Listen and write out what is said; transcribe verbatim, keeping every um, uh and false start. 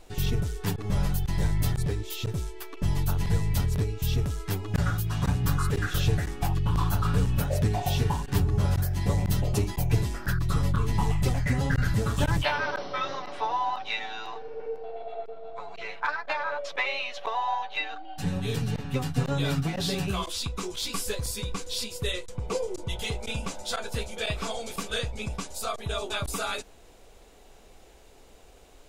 Ship, ooh, I got my spaceship. I built my spaceship. Ooh, I got my spaceship. I built my spaceship. Ooh, I'm gonna take it. Tell me if I come, 'cause I got room for you. Oh yeah, I got space for you. Tell me if you're coming yeah, with she me. She cool, she cool, she sexy, she's that. Woo, you get me? Trying to take you back home if you let me. Sorry though, outside.